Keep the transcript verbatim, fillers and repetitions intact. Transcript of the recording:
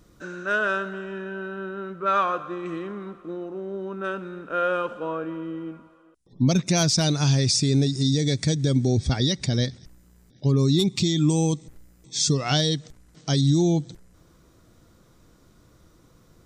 من بعدهم قرونا آخرين markaasaan ahaysiinay iyaga ka damboofacyo kale qolooyinkii Luud, Shucayb, Ayuub